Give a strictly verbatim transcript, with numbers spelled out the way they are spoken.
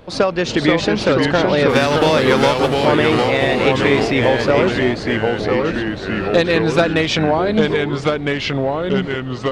Wholesale distribution, so it's currently available at your local plumbing and H V A C wholesalers. And, and is that nationwide? And, and is that nationwide? And, and is that